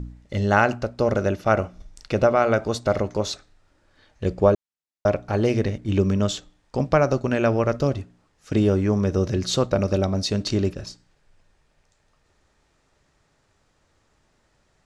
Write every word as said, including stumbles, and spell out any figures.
en la alta torre del faro que daba a la costa rocosa, el cual era un lugar alegre y luminoso comparado con el laboratorio frío y húmedo del sótano de la mansión Chiligas.